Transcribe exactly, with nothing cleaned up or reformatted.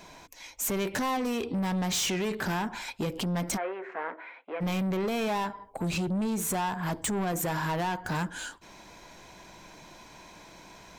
Serikali na mashirika ya kimataifa yanaendelea kuhimiza hatua za haraka